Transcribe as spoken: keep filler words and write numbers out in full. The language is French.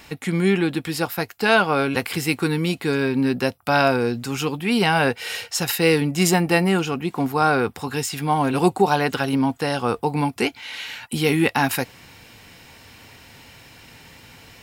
cumul de plusieurs facteurs. La crise économique ne date pas d'aujourd'hui. Hein. Ça fait une dizaine d'années aujourd'hui qu'on voit progressivement le recours à l'aide alimentaire augmenter. Il y a eu un facteur